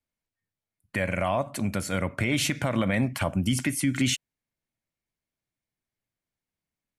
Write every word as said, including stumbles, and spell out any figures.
Der Rat und das Europäische Parlament haben diesbezüglich